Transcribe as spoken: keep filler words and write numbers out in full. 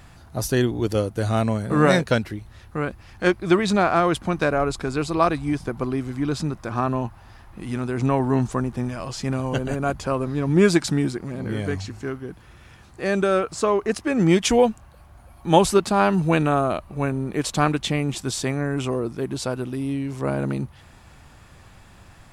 I stayed with uh, Tejano and, right. and country. Right. Uh, the reason I, I always point that out is because there's a lot of youth that believe if you listen to Tejano, you know, there's no room for anything else, you know, and, and I tell them, you know, music's music, man. It yeah. makes you feel good. And uh, so it's been mutual most of the time when uh, when it's time to change the singers or they decide to leave, right? I mean,